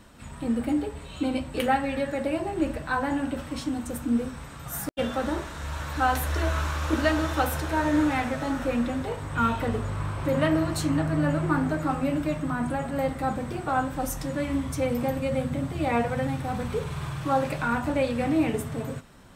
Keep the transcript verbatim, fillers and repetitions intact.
ఎందుకంటే నేను ఇలా వీడియో పెట్టగానే మీకు అలా నోటిఫికేషన్ వచ్చేస్తుంది. సో వెళ్ళిపోదాం. ఫస్ట్ పిల్లలు ఫస్ట్ కారణం ఏడవడానికి ఏంటంటే ఆకలి. పిల్లలు చిన్నపిల్లలు మనతో కమ్యూనికేట్ మాట్లాడలేరు కాబట్టి వాళ్ళు ఫస్ట్ చేయగలిగేది ఏంటంటే ఏడవడమే. కాబట్టి వాళ్ళకి ఆకలి వేయగానే ఏడుస్తారు.